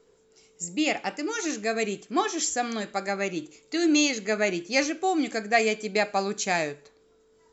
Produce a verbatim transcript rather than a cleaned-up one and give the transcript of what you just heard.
Сбер, а ты можешь говорить? Можешь со мной поговорить? Ты умеешь говорить. Я же помню, когда я тебя получают.